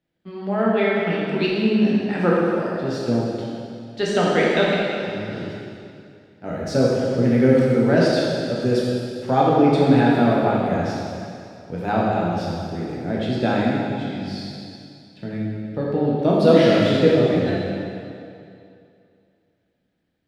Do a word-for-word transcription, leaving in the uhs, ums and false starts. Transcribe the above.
More aware of my breathing than ever before. Just don't. Just don't breathe. Okay. Breathe. All right, so we're going to go through the rest of this probably two and a half hour podcast without Allison breathing. All right, she's dying. She's turning purple. Thumbs up. She's good. Okay.